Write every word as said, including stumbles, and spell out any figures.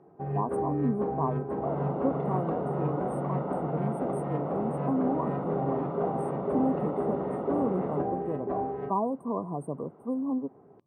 That's why you need guided tours, book guided tours, activities, excursions, and more in one place to make your trip truly unforgettable. Viator has over three hundred